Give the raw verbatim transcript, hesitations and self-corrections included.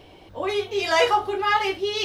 อุ้ยดีเลยขอบคุณมากเลยพี่